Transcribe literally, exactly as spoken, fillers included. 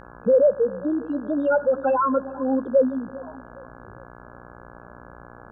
फिर एक दिन की दुनिया से कयामत टूट गई।